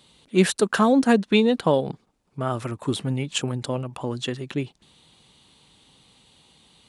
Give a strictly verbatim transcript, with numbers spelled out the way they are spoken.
If the Count had been at home, Mavra Kuzminic went on apologetically.